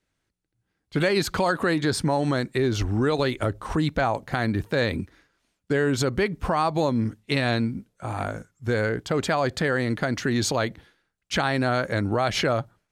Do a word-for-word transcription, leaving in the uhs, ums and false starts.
Today's Clarkrageous moment is really a creep out kind of thing. There's a big problem in uh, the totalitarian countries like China and Russia